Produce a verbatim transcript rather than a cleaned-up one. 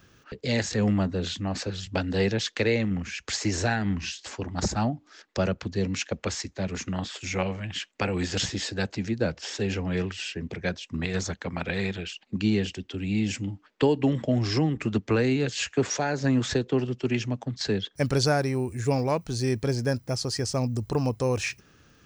Essa é uma das nossas bandeiras. Queremos, precisamos de formação para podermos capacitar os nossos jovens para o exercício da atividade, sejam eles empregados de mesa, camareiras, guias de turismo, todo um conjunto de players que fazem o setor do turismo acontecer. Empresário João Lopes e presidente da Associação de Promotores